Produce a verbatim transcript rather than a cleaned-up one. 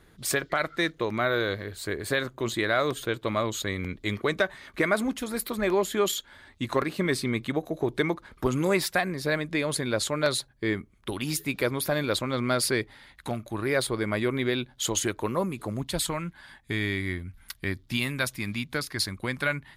ser parte, tomar, ser considerados, ser tomados en, en cuenta, que además muchos de estos negocios, y corrígeme si me equivoco, Cuauhtémoc, pues no están necesariamente, digamos, en las zonas eh, turísticas, no están en las zonas más eh, concurridas o de mayor nivel socioeconómico. Muchas son eh, eh, tiendas, tienditas que se encuentran